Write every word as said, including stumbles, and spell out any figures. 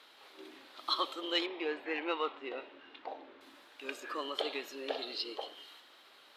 Altındayım, gözlerime batıyor. Gözlük olmasa gözüme girecek.